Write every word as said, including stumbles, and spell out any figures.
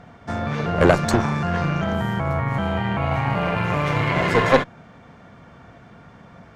Elle a tout. C'est très